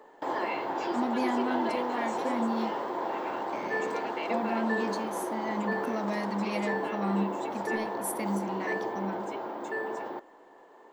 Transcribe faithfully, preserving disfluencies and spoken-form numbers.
Ama bir yandan diyorlar ki hani e, oradan gecesi hani bir klaba ya da bir yere falan gitmek isteriz illaki falan.